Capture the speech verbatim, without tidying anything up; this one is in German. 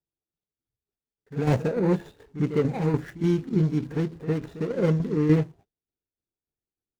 Klasse Ost mit dem Aufstieg in die Dritthöchste N Ö